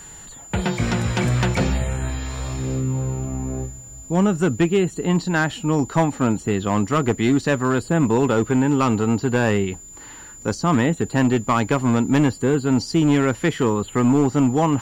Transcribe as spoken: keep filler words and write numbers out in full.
One of the biggest international conferences on drug abuse ever assembled opened in London today. The summit, attended by government ministers and senior officials from more than one